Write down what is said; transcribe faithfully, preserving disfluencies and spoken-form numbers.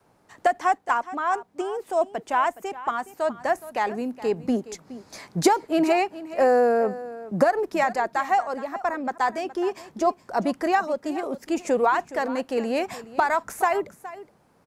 तथा तापमान तीन सौ पचास से पाँच सौ दस केल्विन के बीच जब इन्हें गर्म किया जाता है। और यहाँ पर हम बता दें कि जो अभिक्रिया होती है उसकी शुरुआत करने के लिए पेरोक्साइड